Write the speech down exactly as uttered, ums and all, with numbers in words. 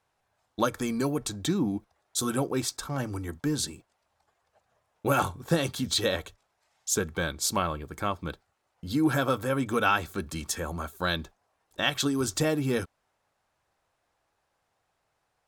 Like they know what to do so they don't waste time when you're busy. Well, thank you, Jack, said Ben, smiling at the compliment. You have a very good eye for detail, my friend. Actually, it was Ted here